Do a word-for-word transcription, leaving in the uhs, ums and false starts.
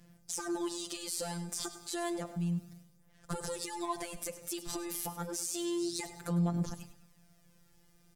撒母耳記上七章入面，佢佢要我哋直接去反思一個問題。